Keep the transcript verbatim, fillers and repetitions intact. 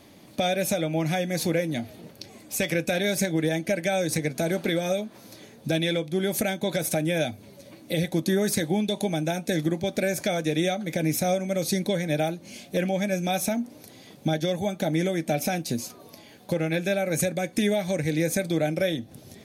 Padre Salomón Jaime Sureña. Secretario de Seguridad encargado y secretario privado, Daniel Obdulio Franco Castañeda. Ejecutivo y segundo comandante del Grupo tres Caballería Mecanizado número cinco General Hermógenes Maza, Mayor Juan Camilo Vital Sánchez. Coronel de la Reserva Activa, Jorge Eliezer Durán Rey.